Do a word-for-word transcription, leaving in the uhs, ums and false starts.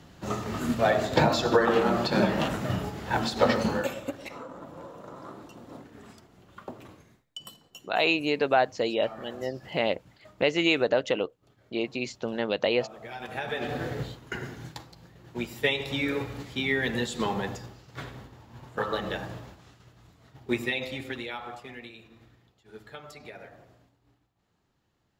Invite Pastor Brady up to have a special prayer. भाई ये तो बात सही आत्मंजन है। वैसे ये बताओ, चलो ये चीज तुमने बताई। God in heaven, we thank you here in this moment for Linda. We thank you for the opportunity to have come together